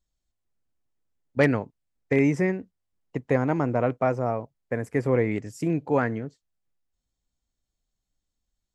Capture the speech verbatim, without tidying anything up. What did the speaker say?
Bueno, te dicen que te van a mandar al pasado, tenés que sobrevivir cinco años